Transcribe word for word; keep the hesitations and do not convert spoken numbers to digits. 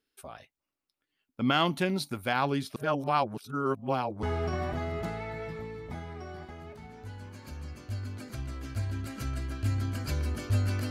The mountains, the valleys, the wow, wow, wow.